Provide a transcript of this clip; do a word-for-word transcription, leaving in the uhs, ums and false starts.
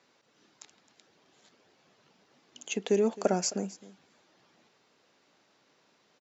четырех красный